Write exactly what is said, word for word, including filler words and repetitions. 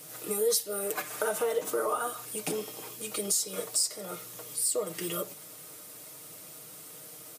Now this bone, I've had it for a while. You can you can see it. It's kind of sort of beat up.